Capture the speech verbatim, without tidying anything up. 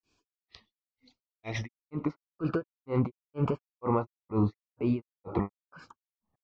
Las diferentes culturas tienen diferentes formas de producir bebidas alcohólicas.